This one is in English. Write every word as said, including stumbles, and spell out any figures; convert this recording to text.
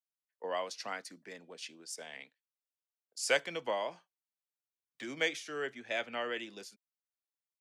or I was trying to bend what she was saying. Second of all, do make sure if you haven't already listened